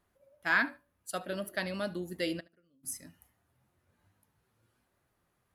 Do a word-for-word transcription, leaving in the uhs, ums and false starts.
tá? Só para não ficar nenhuma dúvida aí na pronúncia.